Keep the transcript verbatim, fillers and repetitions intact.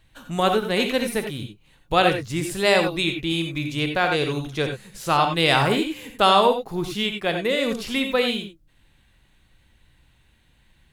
मदद नेईं करी सकी, पर जिसलै उ'दी टीम विजेता दे रूप च सामनै आई तां ओह् खुशी कन्नै उच्छली पेई।